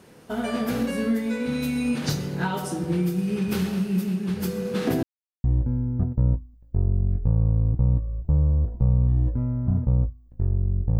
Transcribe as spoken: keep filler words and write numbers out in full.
Reach out to me.